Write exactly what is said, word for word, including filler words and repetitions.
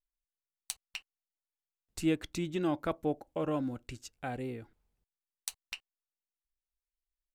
Tiek tijno kapok oromo tich ariyo